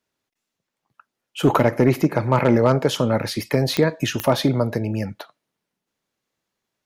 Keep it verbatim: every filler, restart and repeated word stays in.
Sus características más relevantes son la resistencia y su fácil mantenimiento.